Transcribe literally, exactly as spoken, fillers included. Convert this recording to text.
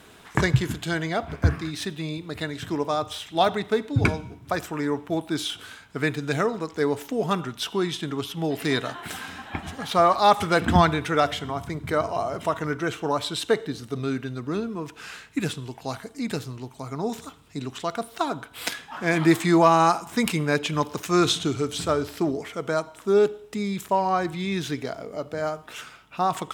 Thank you for turning up at the Sydney Mechanics School of Arts Library, people. I'll faithfully report this event in the Herald that there were four hundred squeezed into a small theatre. So after that kind introduction, I think uh, if I can address what I suspect is the mood in the room of he doesn't look like a, he doesn't look like an author, he looks like a thug. And if you are thinking that, you're not the first to have so thought. About thirty-five years ago, about half a